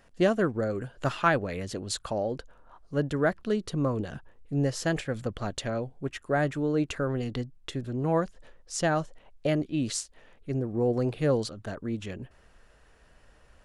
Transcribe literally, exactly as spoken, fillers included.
The other road, the highway as it was called, led directly to Mona, in the center of the plateau, which gradually terminated to the north, south, and east in the rolling hills of that region.